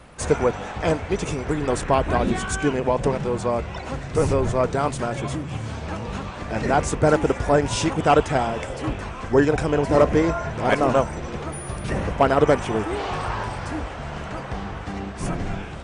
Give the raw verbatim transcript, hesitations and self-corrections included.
Stick with, and Mew2King reading those spot dodges, excuse me, while throwing at those uh, throwing those uh, down smashes, and that's the benefit of playing Sheik without a tag. Where are you gonna come in without a B? I, I don't know. know. We'll find out eventually.